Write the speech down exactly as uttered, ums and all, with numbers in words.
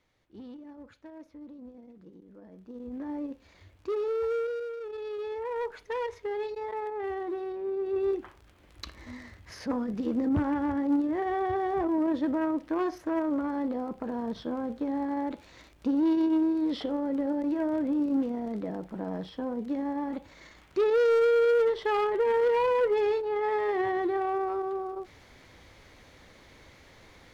į aukštas jūrinėlį vadinai, į aukštas jūrinėlį. Sodin mane už baltos salalio, prašo gerti žoliojo vynelio, prašo gerti žoliojo vynelio.